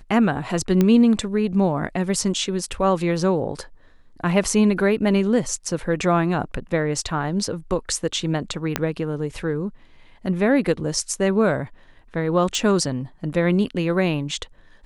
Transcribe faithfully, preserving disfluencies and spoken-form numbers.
Emma has been meaning to read more ever since she was twelve years old. I have seen a great many lists of her drawing up at various times of books that she meant to read regularly through, and very good lists they were, very well chosen, and very neatly arranged,